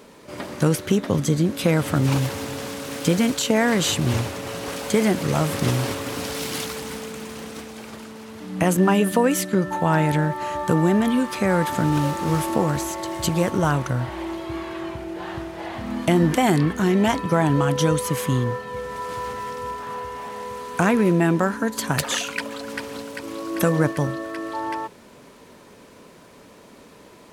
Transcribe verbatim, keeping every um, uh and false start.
Those people didn't care for me, didn't cherish me, didn't love me. As my voice grew quieter, the women who cared for me were forced to get louder. And then I met Grandma Josephine. I remember her touch, the ripple.